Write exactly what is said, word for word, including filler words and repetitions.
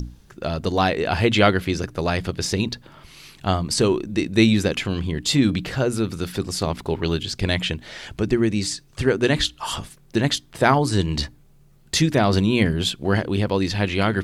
uh, the li- a hagiography is like the life of a saint. Um, so they, they use that term here too because of the philosophical religious connection. But there were these throughout the next oh, the next thousand, two thousand years where we have all these hagiographies.